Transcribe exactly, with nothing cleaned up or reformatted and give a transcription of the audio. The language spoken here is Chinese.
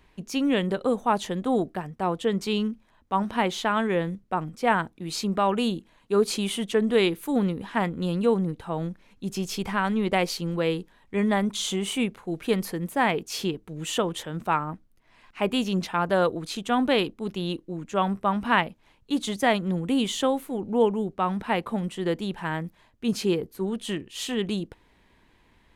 以惊人的恶化程度感到震惊。帮派杀人、绑架与性暴力，尤其是针对妇女和年幼女童以及其他虐待行为，仍然持续普遍存在且不受惩罚。海地警察的武器装备不敌武装帮派，一直在努力收复落入帮派控制的地盘，并且阻止势力